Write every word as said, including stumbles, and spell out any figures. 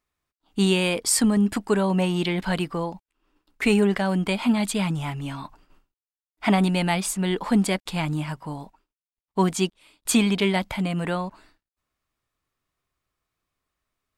이에 숨은 부끄러움의 일을 버리고 괴율 가운데 행하지 아니하며 하나님의 말씀을 혼잡케 아니하고 오직 진리를 나타내므로